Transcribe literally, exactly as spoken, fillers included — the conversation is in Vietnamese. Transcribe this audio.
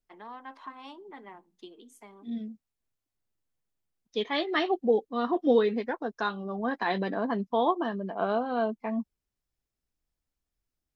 nó nó thoáng, nên là chị nghĩ sao? Ừ. Chị thấy máy hút bụi ờ, hút mùi thì rất là cần luôn á, tại mình ở thành phố mà mình ở căn